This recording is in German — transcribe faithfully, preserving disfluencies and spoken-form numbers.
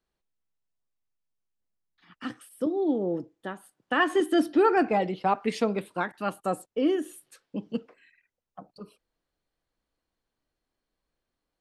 Ach so, das das ist das Bürgergeld. Ich habe mich schon gefragt, was das ist.